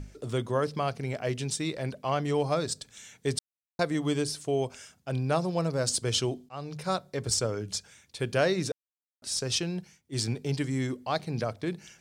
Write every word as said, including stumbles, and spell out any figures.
The Growth Marketing Agency, and I'm your host. It's great to have you with us for another one of our special Uncut episodes. Today's session is an interview I conducted